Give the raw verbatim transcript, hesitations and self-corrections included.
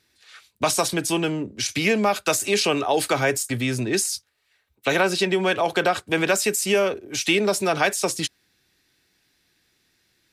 was das mit so einem Spiel macht, das eh schon aufgeheizt gewesen ist. Vielleicht hat er sich in dem Moment auch gedacht, wenn wir das jetzt hier stehen lassen, dann heizt das die